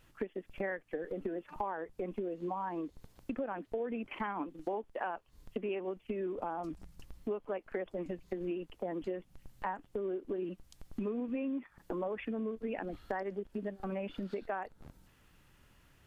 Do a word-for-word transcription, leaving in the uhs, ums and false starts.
Chris's character, into his heart, into his mind. He put on forty pounds, bulked up to be able to um, look like Chris in his physique, and just absolutely moving, emotional movie. I'm excited to see the nominations it got.